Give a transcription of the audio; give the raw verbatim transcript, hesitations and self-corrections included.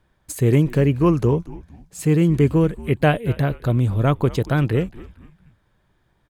ᱥᱮᱨᱮᱧ ᱠᱟᱹᱨᱤᱜᱚᱞ ᱫᱚ ᱥᱮᱨᱮᱧ ᱵᱮᱜᱚᱨ ᱮᱴᱟᱜ ᱮᱴᱟᱜ ᱠᱟᱹᱢᱤ ᱦᱚᱨᱟ ᱠᱚ ᱪᱮᱛᱟᱱ ᱨᱮ